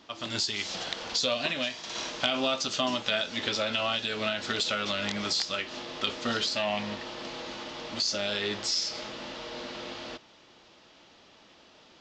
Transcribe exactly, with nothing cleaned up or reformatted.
off in the sea. So anyway, have lots of fun with that, because I know I did when I first started learning. This is like the first song besides